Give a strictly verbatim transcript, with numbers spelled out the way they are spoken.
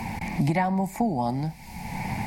grammofon